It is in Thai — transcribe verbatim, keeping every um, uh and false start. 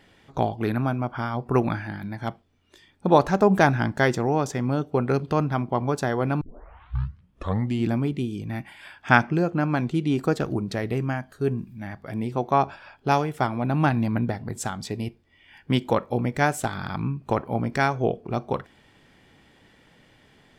กอกหรือน้ำมันมะพร้าวปรุงอาหารนะครับเขาบอกถ้าต้องการห่างไกลจากโรคอัลไซเมอร์ควรเริ่มต้นทำความเข้าใจว่าน้ำทั้งดีและไม่ดีนะหากเลือกน้ำมันที่ดีก็จะอุ่นใจได้มากขึ้นนะครับอันนี้เขาก็เล่าให้ฟังว่าน้ำมันเนี่ยมันแบ่งเป็นสามชนิดมีกรดโอเมก้าสามกรดโอเมก้าหกแล้วกรด